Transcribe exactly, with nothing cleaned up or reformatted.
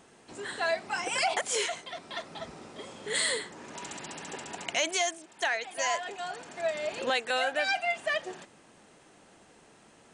To start by it. It just starts it. Let go of the spray. Let go of the...